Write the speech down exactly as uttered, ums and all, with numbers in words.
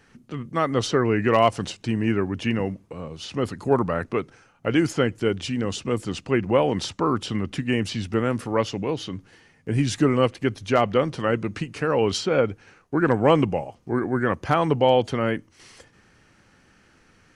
not necessarily a good offensive team either with Geno uh, Smith at quarterback, but I do think that Geno Smith has played well in spurts in the two games he's been in for Russell Wilson, and he's good enough to get the job done tonight. But Pete Carroll has said, we're going to run the ball. We're, we're going to pound the ball tonight.